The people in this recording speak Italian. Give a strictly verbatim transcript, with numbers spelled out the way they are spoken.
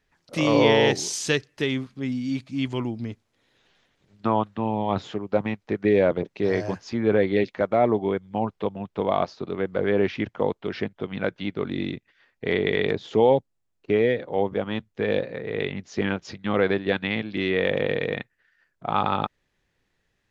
oh. e sette i, i, i volumi? Non ho assolutamente idea perché Eh, considera che il catalogo è molto molto vasto, dovrebbe avere circa ottocentomila titoli e so che ovviamente eh, insieme al Signore degli Anelli è- ha